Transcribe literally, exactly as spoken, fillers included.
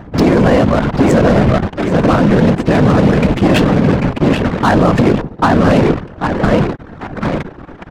Dear Layla, dear Layla, please upon your Insta on your computer. I love you. I love you. I love you.